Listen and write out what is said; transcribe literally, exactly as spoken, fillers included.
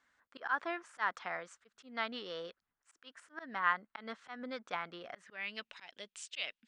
The author of Satires, fifteen ninety-eight, speaks of a man and effeminate dandy as wearing a partlet strip.